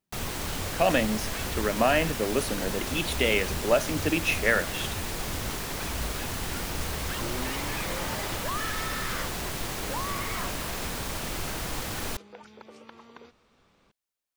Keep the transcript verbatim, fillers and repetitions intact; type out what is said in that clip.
Cummings to remind the listener that each day is a blessing to be cherished.